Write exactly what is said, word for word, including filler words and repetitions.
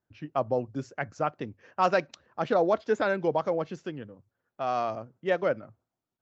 about this exact thing. I was like, I should have watched this and then go back and watch this thing, you know. Uh, yeah, go ahead now.